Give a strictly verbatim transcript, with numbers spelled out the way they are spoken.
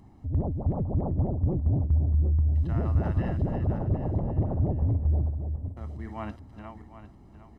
Dial that in. Uh, we wanted to know. We wanted to know.